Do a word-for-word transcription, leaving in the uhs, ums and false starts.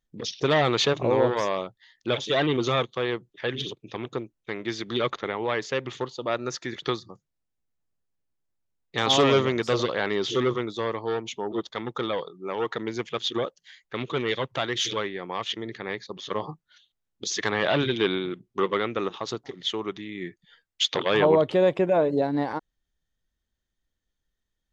بس لا، انا شايف ان هو بص- هو لو في انمي ظهر طيب حلو، انت ممكن تنجذب ليه اكتر. يعني هو هيسيب الفرصه بقى الناس كتير تظهر. يعني سولو اه لا ليفنج ده ز... بصراحة. يعني سولو ليفنج ظهر هو مش موجود، كان ممكن لو لو هو كان بينزل في نفس الوقت كان ممكن يغطي عليه شويه. ما اعرفش مين اللي كان هيكسب بصراحه، بس كان هيقلل البروباجندا اللي حصلت للسولو دي، مش طبيعيه هو برضه. كده كده يعني